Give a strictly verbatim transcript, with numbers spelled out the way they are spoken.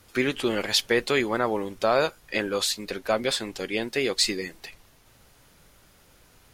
Espíritu de respeto y buena voluntad en los intercambios entre Oriente y Occidente.